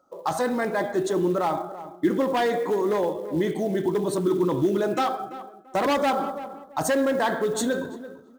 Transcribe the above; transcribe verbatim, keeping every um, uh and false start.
assignment act తెచ్చే ముందర ఇడుపులపాయలో మీకు మీ కుటుంబ సభ్యులకు ఉన్న భూములు ఎంత, తర్వాత అసైన్మెంట్ యాక్ట్ వచ్చిన